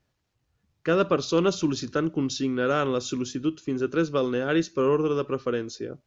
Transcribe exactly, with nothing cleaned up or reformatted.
Cada persona sol·licitant consignarà en la sol·licitud fins a tres balnearis per ordre de preferència.